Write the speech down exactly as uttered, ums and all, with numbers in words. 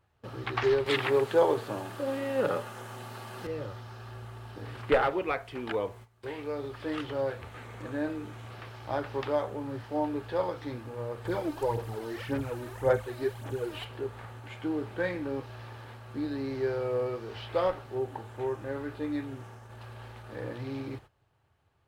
The Evansville Telephone. Oh, yeah. Yeah. Yeah, I would like to... Uh, Those are the things I... And then I forgot when we formed the Teleking uh, Film Corporation, we tried to get uh, St- Stuart Payne to be the, uh, the stockbroker for it and everything, and, and he